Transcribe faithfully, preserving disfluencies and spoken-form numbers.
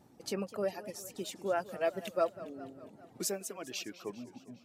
ce mun kawai haka suke shigowa kan Rabbit ba ku kusan sama da shekaru hudu